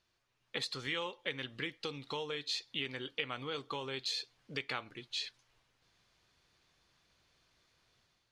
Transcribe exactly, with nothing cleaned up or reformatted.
Estudió en el Brighton College y en el Emmanuel College de Cambridge.